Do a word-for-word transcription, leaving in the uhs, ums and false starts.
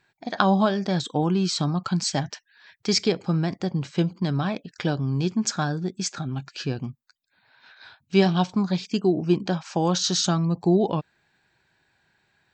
at afholde deres årlige sommerkoncert. Det sker på mandag den femtende maj klokken nitten tredive i Strandmarkskirken. Vi har haft en rigtig god vinter forårssæson med gode op